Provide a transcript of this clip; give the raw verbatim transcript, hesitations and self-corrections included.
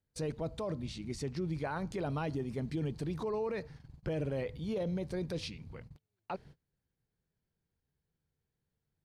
sei quattordici che si aggiudica anche la maglia di campione tricolore per I M trentacinque.